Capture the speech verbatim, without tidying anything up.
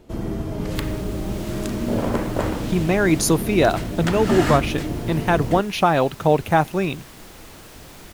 He married Sophia, a noble Russian, and had one child called Kathleen.